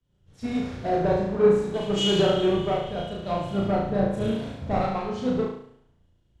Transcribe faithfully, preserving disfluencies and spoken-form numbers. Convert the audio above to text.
গাজীপুরের সিটি কর্পোরেশনের যারা মেয়র প্রার্থী আছেন, কাউন্সিলর প্রার্থী আছেন, তারা মানুষের